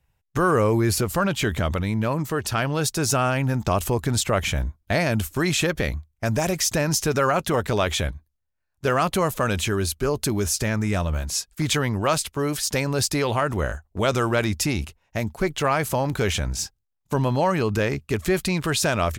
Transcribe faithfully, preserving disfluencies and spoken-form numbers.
Burrow is a furniture company known for timeless design and thoughtful construction, and free shipping, and that extends to their outdoor collection. Their outdoor furniture is built to withstand the elements, featuring rust-proof stainless steel hardware, weather-ready teak, and quick-dry foam cushions. For Memorial Day, get fifteen percent off